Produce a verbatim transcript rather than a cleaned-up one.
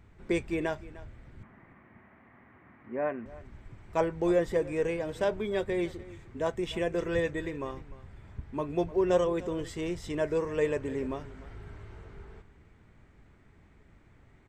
Piki na. Yan. Kalbo yan si Aguirre. Ang sabi niya kay dati Senador Leila de Lima, mag-move on na raw itong si Senador Leila de Lima.